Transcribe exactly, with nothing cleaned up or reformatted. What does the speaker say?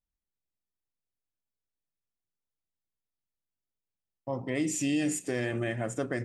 Ok, sí, este, me dejaste